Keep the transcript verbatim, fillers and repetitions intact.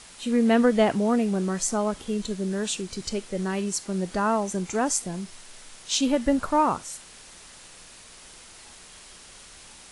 She remembered that morning when Marcella came to the nursery to take the nighties from the dolls and dress them. She had been cross.